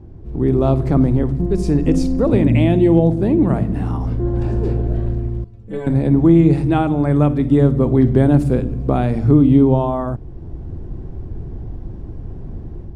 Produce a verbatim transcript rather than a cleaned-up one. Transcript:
We love coming here. It's, an, it's really an annual thing right now. And, and we not only love to give, but we benefit by who you are.